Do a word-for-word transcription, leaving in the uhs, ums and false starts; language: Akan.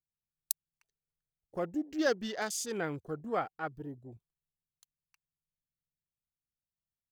Kwadu dua bi ase na nkwadu a abere gu.